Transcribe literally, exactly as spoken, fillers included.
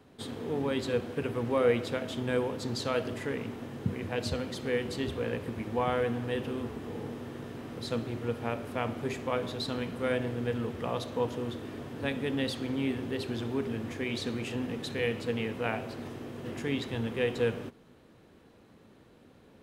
It's always a bit of a worry to actually know what's inside the tree. We've had some experiences where there could be wire in the middle, or, or some people have had, found push pipes or something growing in the middle, or glass bottles. Thank goodness we knew that this was a woodland tree, so we shouldn't experience any of that. The tree's going to go to